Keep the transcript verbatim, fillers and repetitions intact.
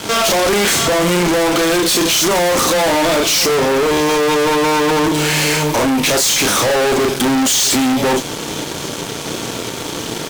تاریخ با این واقعه تکرار خواهد شد. آن کس که خواب دوستی با